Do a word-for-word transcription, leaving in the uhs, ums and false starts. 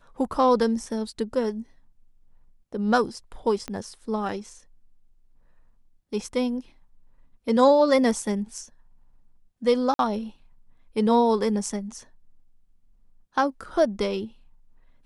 who call themselves the good, the most poisonous flies. They sting in all innocence. They lie in all innocence. How could they,